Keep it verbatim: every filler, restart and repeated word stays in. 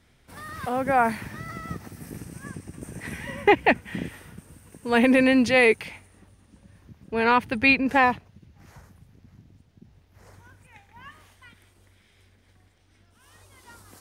Oh God. Landon and Jake went off the beaten path.